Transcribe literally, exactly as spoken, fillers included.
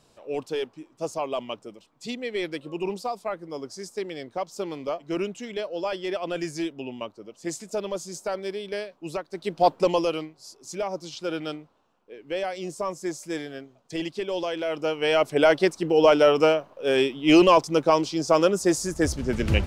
ortaya tasarlanmaktadır. Teamweare'deki bu durumsal farkındalık sisteminin kapsamında görüntüyle olay yeri analizi bulunmaktadır. Sesli tanıma sistemleriyle uzaktaki patlamaların, silah atışlarının veya insan seslerinin, tehlikeli olaylarda veya felaket gibi olaylarda yığın altında kalmış insanların sessiz tespit edilmek.